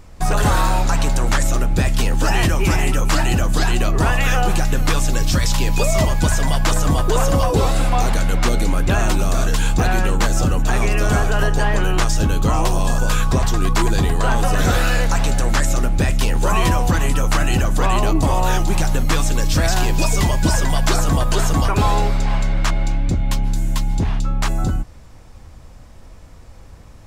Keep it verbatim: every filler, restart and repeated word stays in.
I get the rest on the back end. Run it up, run it up, run it up, run it up. We got the bills in the trash can. Bust them up, bust them up, bust them up, bust them up. I got the plug in my dialogue. I get the rest on them pounds. Pop up on the knots in the ground. Glock twenty-three, let it round. I get the rest on the back end. Run it up, run it up, run it up, run it up. We got the bills in the trash can. Bust them up, bust them up, bust them up, bust them up. Come on.